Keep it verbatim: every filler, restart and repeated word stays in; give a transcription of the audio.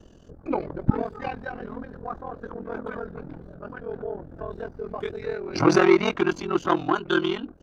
Non, je vous avais dit que si nous sommes moins de deux mille,